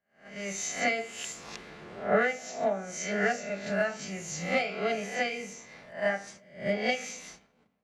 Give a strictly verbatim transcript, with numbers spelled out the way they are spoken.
He states response in respect to that is vague when he says that the next